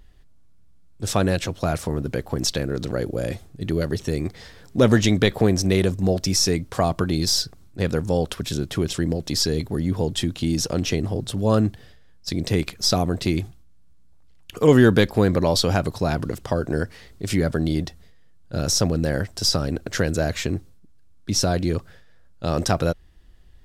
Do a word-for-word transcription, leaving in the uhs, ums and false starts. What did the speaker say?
the financial platform of the Bitcoin Standard the right way. They do everything leveraging Bitcoin's native multi-sig properties. They have their vault, which is a two or three multi-sig, where you hold two keys, Unchained holds one, so you can take sovereignty over your Bitcoin, but also have a collaborative partner if you ever need uh, someone there to sign a transaction beside you. Uh, on top of that,